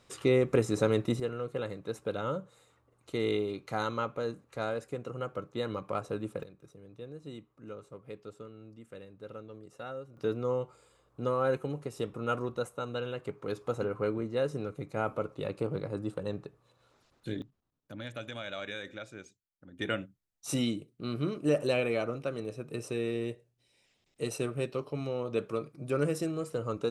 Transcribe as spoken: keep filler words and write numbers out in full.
Es que precisamente hicieron lo que la gente esperaba, que cada mapa, es- cada vez que entras a una partida, el mapa va a ser diferente, ¿sí me entiendes? Y los objetos son diferentes, randomizados, entonces no, no va a haber como que siempre una ruta estándar en la que puedes pasar el juego y ya, sino que cada partida que juegas es diferente. Sí. También está el tema de la variedad de clases que metieron. Sí, ujú, Le, le agregaron también ese, ese, ese objeto como de pronto, yo no sé si en Monster Hunter